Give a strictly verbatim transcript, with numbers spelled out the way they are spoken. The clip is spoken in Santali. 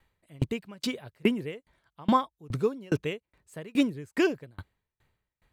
ᱮᱱᱴᱤᱠ ᱢᱟᱹᱪᱤ ᱟᱹᱠᱷᱨᱤᱧ ᱨᱮ ᱟᱢᱟᱜ ᱩᱫᱽᱜᱟᱹᱣ ᱧᱮᱞᱛᱮ ᱥᱟᱹᱨᱤᱜᱮᱧ ᱨᱟᱹᱥᱠᱟᱹ ᱟᱠᱟᱱᱟ ᱾